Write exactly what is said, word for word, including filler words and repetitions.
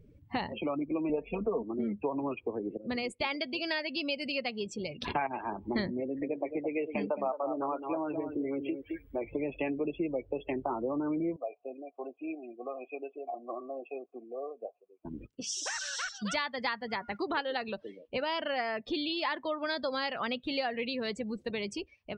হ্যাঁ আসলে অনেকগুলো মেয়ে যাচ্ছিল তো মানে একটু অন্যমনস্ক হয়ে গেছে, মানে স্ট্যান্ডের দিকে না দেখি মেয়েদের দিকে তাকিয়েছিল আর কি। হ্যাঁ হ্যাঁ মানে মেয়েদের দিকে তাকিয়ে থেকে স্ট্যান্ডটা বাপালে নামাচ্ছিলাম, আর নেমেছি বাইক থেকে স্ট্যান্ড করেছি, বাইকটা স্ট্যান্ডটা আদৌ নামিনি, বাইকটা নিয়ে পড়েছি, মেয়েগুলো এসে উঠেছে, বন্ধু বান্ধব এসে তুললো, যাচ্ছে যাতা যাতা যাতা খুব ভালো লাগলো। এবার খিল্লি আর করবো না, তোমার অনেক খিল্লি অলরেডি হয়েছে বুঝতে পেরেছি।